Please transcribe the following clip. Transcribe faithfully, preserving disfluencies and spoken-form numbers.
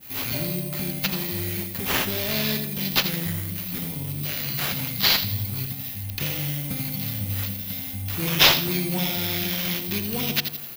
Press rewind and watch.